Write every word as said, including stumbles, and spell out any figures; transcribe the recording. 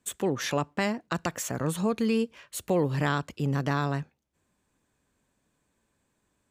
spolu šlape a tak se rozhodli spolu hrát i nadále.